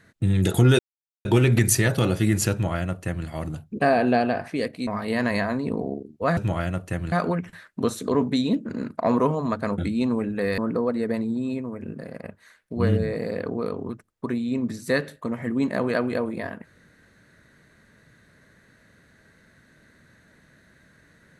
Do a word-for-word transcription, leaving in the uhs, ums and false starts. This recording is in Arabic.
مم، ده كل كل الجنسيات ولا في جنسيات معينة بتعمل الحوار ده؟ لا لا لا، في اكيد معينه يعني و- جنسيات معينة بتعمل. وهقول بص، الاوروبيين عمرهم ما كانوا بيين، وال- واللي هو اليابانيين وال و- مم. و- والكوريين بالذات كانوا حلوين قوي قوي قوي يعني.